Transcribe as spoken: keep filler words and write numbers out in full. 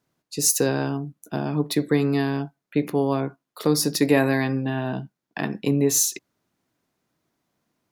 just uh, uh, hope to bring uh, people uh, closer together and uh, and in this